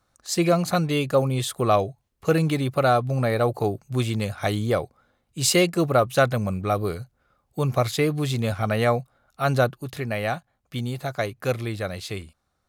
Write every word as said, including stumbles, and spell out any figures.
सिगांसान्दि गावनि स्कुलाव फोरोंगिरिफोरा बुंनाय रावखौ बुजिनो हायियाव इसे गोब्राब जादोंमोनब्लाबो उनफारसे बुजिनो हानायाव आनजाद उथ्रिनाया बिनि थाखाय गोरलै जानायसै।